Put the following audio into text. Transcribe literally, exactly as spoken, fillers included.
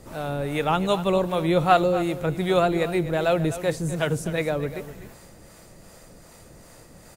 ఈ రామ్ గోపాల్ వర్మ వ్యూహాలు, ఈ ప్రతి వ్యూహాలు ఇవన్నీ ఇప్పుడు ఎలా డిస్కషన్స్ నడుస్తున్నాయి కాబట్టి